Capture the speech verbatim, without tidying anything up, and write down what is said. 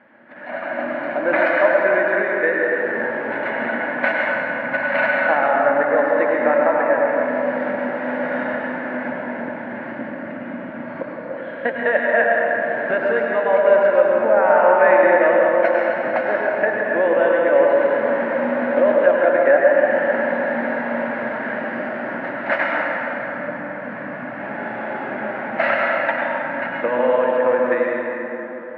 And there's a top to retreat bit. And then we go stick it back up again. The signal on this was wow, maybe, you know. Well, there he goes. Oh, they're going to get it. So, it's going to be